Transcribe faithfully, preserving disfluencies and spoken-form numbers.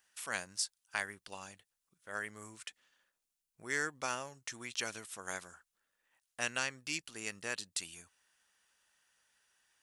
"Friends," I replied, very moved. "We're bound to each other forever, and I'm deeply indebted to you."